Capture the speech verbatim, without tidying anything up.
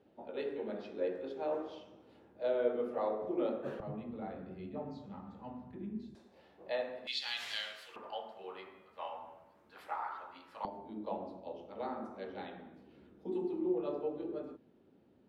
Regiomedische leeftijdshelps. Uh, mevrouw Koenen, mevrouw Nicolai en de heer Jansen namens de ambtelijke dienst. En die zijn er voor de beantwoording van de vragen die vanaf uw kant als raad er zijn. Goed om te benoemen dat we op dit moment